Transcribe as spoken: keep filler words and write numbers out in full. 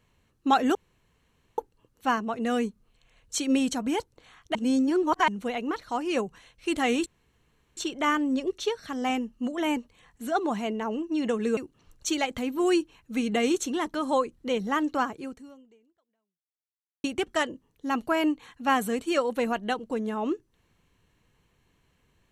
mọi lúc và mọi nơi. Chị My cho biết, Danny nhướng ngó cạn với ánh mắt khó hiểu khi thấy chị đan những chiếc khăn len, mũ len giữa mùa hè nóng như đầu lửa. Chị lại thấy vui vì đấy chính là cơ hội để lan tỏa yêu thương đến cộng đồng. Chị tiếp cận, làm quen và giới thiệu về hoạt động của nhóm.